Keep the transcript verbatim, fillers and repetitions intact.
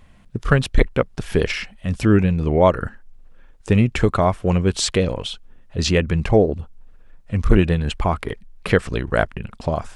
The prince picked up the fish and threw it into the water. Then he took off one of its scales, as he had been told, and put it in his pocket, carefully wrapped in a cloth.